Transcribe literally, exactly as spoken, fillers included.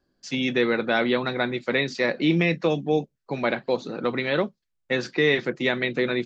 Sí, de verdad había una gran diferencia y me topo con varias cosas. Lo primero es que efectivamente hay una